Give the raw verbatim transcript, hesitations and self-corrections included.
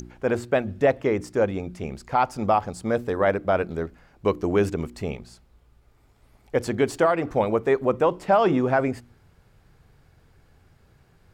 that have spent decades studying teams. Katzenbach and Smith, they write about it in their book, The Wisdom of Teams. It's a good starting point. What, they, what they'll tell you, having